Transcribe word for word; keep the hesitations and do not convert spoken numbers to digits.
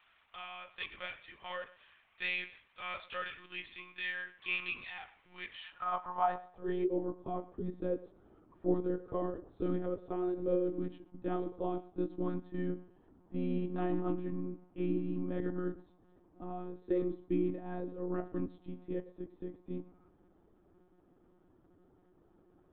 uh, think about it too hard. They've uh, started releasing their gaming app, which uh, provides three overclock presets for their cards. So we have a silent mode, which downclocks this one to the nine hundred eighty megahertz, uh, same speed as a reference G T X six sixty.